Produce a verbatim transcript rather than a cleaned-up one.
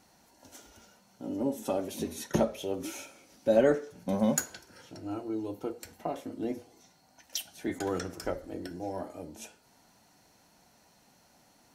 I don't know, five or six cups of batter. Uh-huh. So now we will put approximately three quarters of a cup, maybe more, of